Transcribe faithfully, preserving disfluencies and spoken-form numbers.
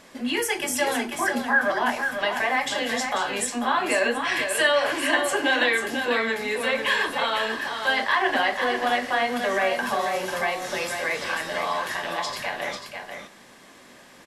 The music is still an important part of our life. My friend actually just bought me some bongos, so that's another form of music. Um, but I don't know, I feel like when I find the right home, the right place, the right time, it all kind of mesh together.